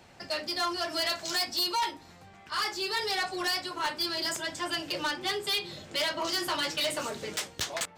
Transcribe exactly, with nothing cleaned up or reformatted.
करती रहूंगी और मेरा पूरा जीवन आजीवन मेरा पूरा जो भारतीय महिला सुरक्षा संघ के माध्यम से मेरा बहुजन समाज के लिए समर्पित है।